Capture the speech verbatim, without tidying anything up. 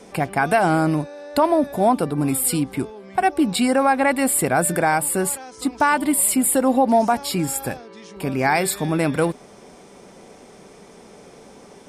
que a cada ano tomam conta do município para pedir ou agradecer as graças de Padre Cícero Romão Batista, que, aliás, como lembrou